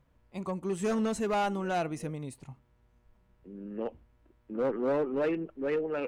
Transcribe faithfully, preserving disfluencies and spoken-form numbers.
En conclusión, ¿no se va a anular, viceministro? No, no, no, no hay, no hay una,